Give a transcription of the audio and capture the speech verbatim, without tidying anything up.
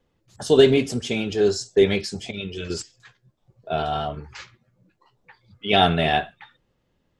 So they made some changes. They make some changes um, beyond that.